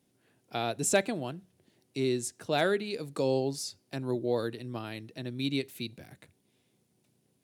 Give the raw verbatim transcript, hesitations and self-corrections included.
Uh, the second one is clarity of goals and reward in mind and immediate feedback.